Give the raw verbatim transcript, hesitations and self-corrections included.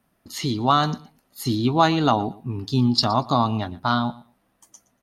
荃灣紫葳路唔見左個銀包